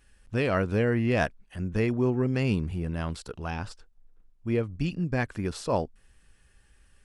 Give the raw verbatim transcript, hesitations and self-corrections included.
"They are there yet, and they will remain," he announced at last. "We have beaten back the assault,